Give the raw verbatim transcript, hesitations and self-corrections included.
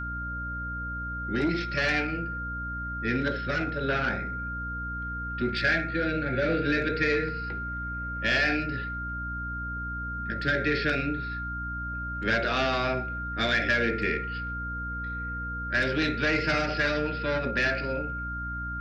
We stand in the front line to champion those liberties and traditions that are our heritage. As we brace ourselves for the battle